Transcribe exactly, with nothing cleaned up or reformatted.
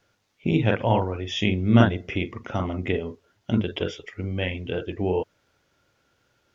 He had already seen many people come and go, and the desert remained as it was.